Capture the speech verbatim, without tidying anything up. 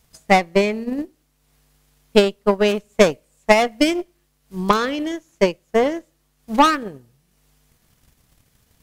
seven, take away six. seven minus six is one.